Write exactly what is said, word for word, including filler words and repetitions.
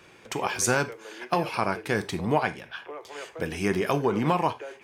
أحزاب أو حركات معينة، بل هي لأول مرة